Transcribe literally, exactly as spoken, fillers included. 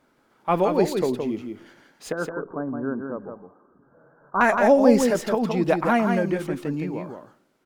I've always, I've always told, told you, Sarah, Sarah quit playing, you're in trouble. I, I always have told you that I am no different than you are.